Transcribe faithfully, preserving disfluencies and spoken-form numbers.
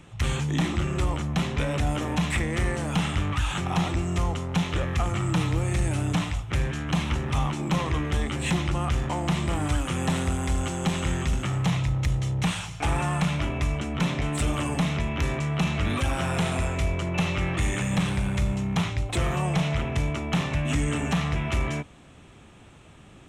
You know that I don't care. I know you're underwear. I'm gonna make you my own man. I don't lie here. Don't you?